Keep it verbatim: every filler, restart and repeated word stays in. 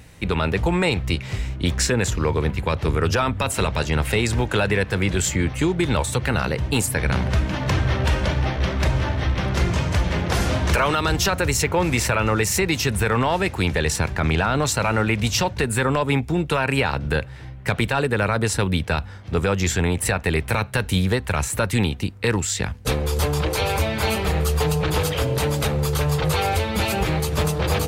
domande e commenti. X, Nessun Luogo ventiquattro ovvero Jumpaz, la pagina Facebook, la diretta video su YouTube, il nostro canale Instagram. Tra una manciata di secondi saranno le sedici e zero nove qui in Viale Sarca a Milano, saranno le diciotto e zero nove in punto a Riyadh, capitale dell'Arabia Saudita, dove oggi sono iniziate le trattative tra Stati Uniti e Russia.